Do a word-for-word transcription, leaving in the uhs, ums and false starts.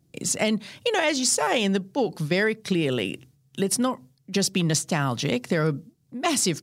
And, you know, as you say in the book very clearly, let's not just be nostalgic. There are massive